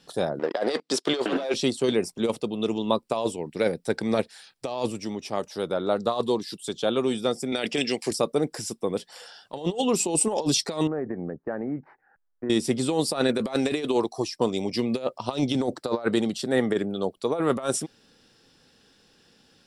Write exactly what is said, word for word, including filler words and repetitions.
Herhalde. Yani hep biz playoff'ta her şeyi söyleriz. Playoff'ta bunları bulmak daha zordur. Evet, takımlar daha az ucumu çarçur ederler. Daha doğru şut seçerler. O yüzden senin erken hücum fırsatların kısıtlanır. Ama ne olursa olsun o alışkanlığı edinmek. Yani ilk sekiz on saniyede ben nereye doğru koşmalıyım? Ucumda hangi noktalar benim için en verimli noktalar ve ben